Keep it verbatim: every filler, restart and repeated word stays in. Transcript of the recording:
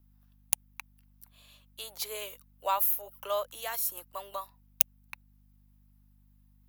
Ijre wafu klo iya si kpangba.